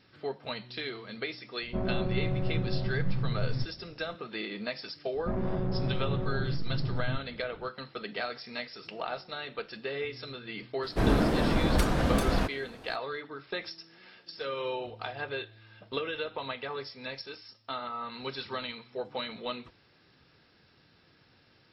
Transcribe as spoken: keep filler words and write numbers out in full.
four point two, and basically um, the A P K was stripped from a system dump of the Nexus four. Some developers messed around and got it working for the Galaxy Nexus last night, but today some of the force close issues with the photosphere and the gallery were fixed. So I have it loaded up on my Galaxy Nexus, um, which is running four point one.